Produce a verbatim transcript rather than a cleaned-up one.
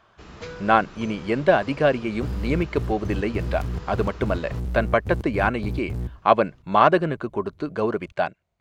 நான் இனி எந்த அதிகாரியையும் நியமிக்கப் போவதில்லை என்றான். அது மட்டுமல்ல, தன் பட்டத்து யானையையே அவன் மாதகனுக்கு கொடுத்து கௌரவித்தான்.